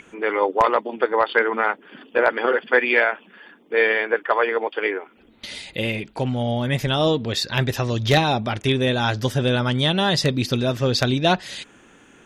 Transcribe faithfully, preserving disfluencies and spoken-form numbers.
de lo cual apunta que va a ser una de las mejores ferias de, del caballo que hemos tenido. Eh, como he mencionado, pues ha empezado ya a partir de las doce de la mañana ese pistoletazo de salida.